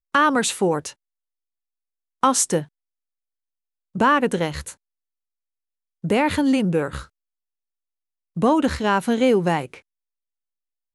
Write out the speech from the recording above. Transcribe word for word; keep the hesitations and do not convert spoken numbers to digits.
Amersfoort, Asten, Barendrecht, Bergen-Limburg, Bodegraven-Reeuwijk,